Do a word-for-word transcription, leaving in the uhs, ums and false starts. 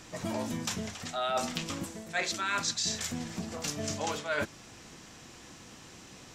Um, face masks, always wear